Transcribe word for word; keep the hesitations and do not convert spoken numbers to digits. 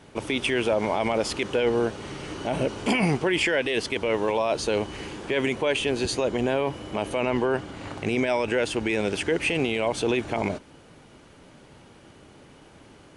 The features I, I might have skipped over. I'm pretty sure I did skip over a lot, so if you have any questions, just let me know. My phone number and email address will be in the description, and you can also leave a comment.